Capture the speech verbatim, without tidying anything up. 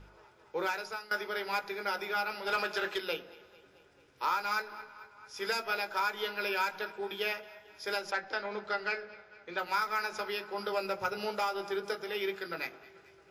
ஒரு அரசாங்க அதிபரை மாற்றுகின்ற அதிகாரம் முதலமைச்சருக்கு இல்லை. ஆனால் சில பல காரியங்களை ஆற்றக்கூடிய சில சட்ட நுணுக்கங்கள் இந்த மாகாண சபையை கொண்டு வந்த பதிமூன்றாவது திருத்தத்திலே இருக்கின்றன.